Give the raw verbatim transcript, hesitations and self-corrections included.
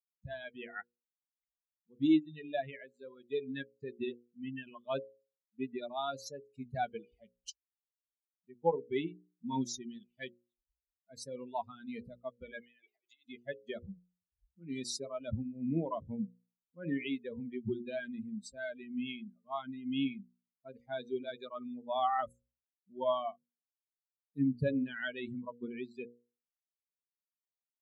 تابعة. وبإذن الله عز وجل نبتدئ من الغد بدراسة كتاب الحج بقرب موسم الحج. أسأل الله أن يتقبل من الحجيج حجهم وأن ييسر لهم أمورهم وأن يعيدهم لبلدانهم سالمين غانمين قد حازوا الأجر المضاعف وامتن عليهم رب العزة